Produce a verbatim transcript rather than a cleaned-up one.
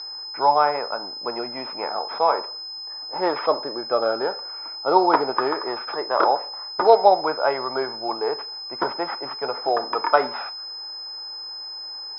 dry and when you're using it outside. Here's something we've done earlier, and all we're going to do is take that off. You want one with a removable lid, because this is going to form the base